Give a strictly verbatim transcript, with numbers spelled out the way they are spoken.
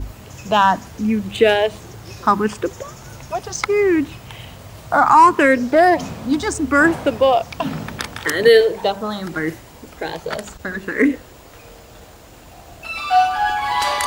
that you just published a book, which is huge. Or authored, birth. You just birthed the book. It is definitely a birth process, for sure.